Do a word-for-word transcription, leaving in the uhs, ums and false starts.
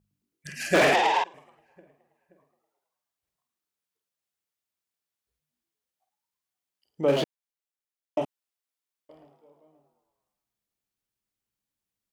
Bah,